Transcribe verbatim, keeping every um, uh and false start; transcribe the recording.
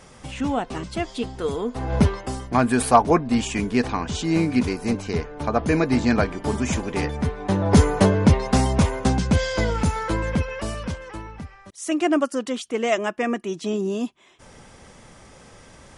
슈와 단첩직도 먼저 사고디 신기탕 시행기 레진테 하다 빼면 되진 라기 고도 슈그레 생각나 버서 되시텔에 nga 빼면 되진이